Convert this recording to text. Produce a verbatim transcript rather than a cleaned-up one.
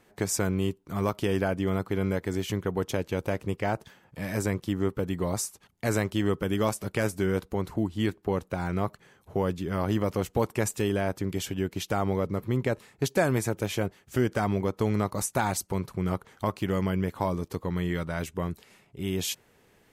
köszönni a Laki egy Rádiónak, hogy rendelkezésünkre bocsátja a technikát, ezen kívül pedig azt, ezen kívül pedig azt a kezdő öt pont hu hírportálnak, hogy a hivatalos podcastjai lehetünk, és hogy ők is támogatnak minket, és természetesen főtámogatónknak, a stars pont hu-nak, akiről majd még hallottok a mai adásban. És